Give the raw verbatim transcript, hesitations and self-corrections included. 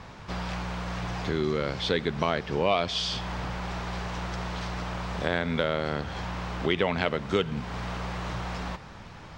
to uh, say goodbye to us, and uh, we don't have a good